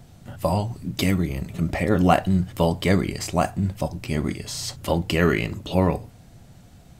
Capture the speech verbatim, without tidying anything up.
Vulgarian. Compare Latin vulgarius. Latin vulgarius. Vulgarian, plural.